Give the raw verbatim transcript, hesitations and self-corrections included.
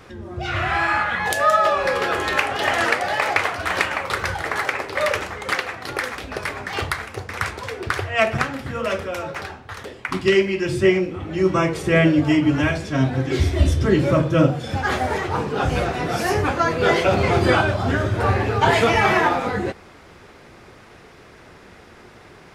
Hey, I kind of feel like uh, you gave me the same new bike stand you gave me last time, because it's, it's pretty fucked up.